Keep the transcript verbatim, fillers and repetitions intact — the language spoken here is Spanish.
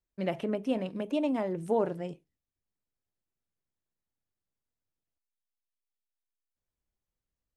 Mira, es que me tienen, me tienen al borde.